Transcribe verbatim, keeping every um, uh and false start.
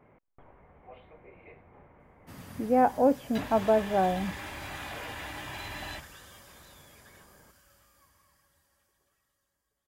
Я очень обожаю.